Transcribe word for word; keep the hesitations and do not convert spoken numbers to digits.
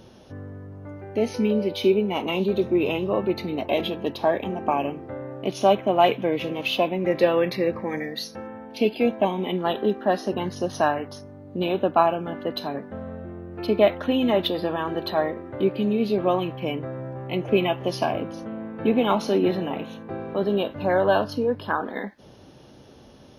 This means achieving that ninety degree angle between the edge of the tart and the bottom. It's like the light version of shoving the dough into the corners. Take your thumb and lightly press against the sides, near the bottom of the tart. To get clean edges around the tart, you can use your rolling pin and clean up the sides. You can also use a knife, holding it parallel to your counter.